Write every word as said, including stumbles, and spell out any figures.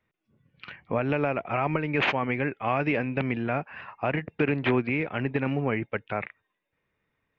வள்ளலார் இராமலிங்க சுவாமிகள் ஆதி அந்தமில்லா அருட்பெருஞ் ஜோதியை அனுதினமும் வழிபட்டார்.